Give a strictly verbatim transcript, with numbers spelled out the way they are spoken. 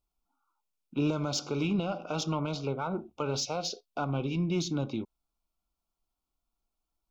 La mescalina és només legal per a certs amerindis natius.